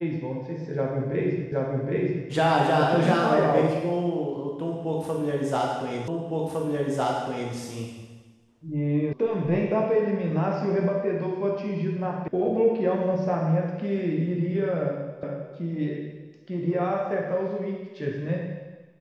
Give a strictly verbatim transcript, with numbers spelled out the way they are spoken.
beisebol. Não sei se você já viu beisebol. Já viu beisebol? Já, já, eu já. É, beisebol, eu tô um pouco familiarizado com ele. Tô um pouco familiarizado com ele, sim. E também dá para eliminar se o rebatedor for atingido na perna ou bloquear um lançamento que iria, que, que iria acertar os wickets, né?